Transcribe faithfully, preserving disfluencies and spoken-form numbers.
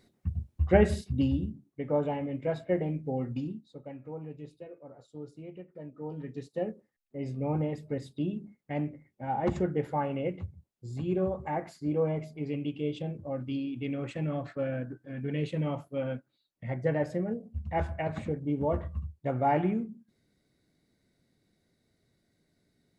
Press D because I am interested in port D. So control register or associated control register is known as press D, and uh, I should define it. zero x, zero x is indication or the denotation of uh, donation of uh, hexadecimal. F F should be what? The value.